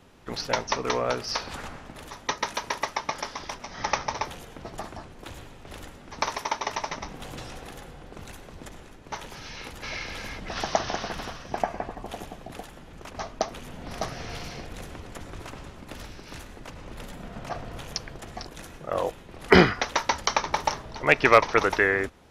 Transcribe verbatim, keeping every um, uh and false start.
circumstance otherwise. Well, I might give up for the day.